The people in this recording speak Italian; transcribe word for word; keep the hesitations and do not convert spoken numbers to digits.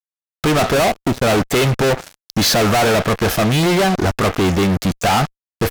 Prima però ci sarà il tempo di salvare la propria famiglia, la propria identità, per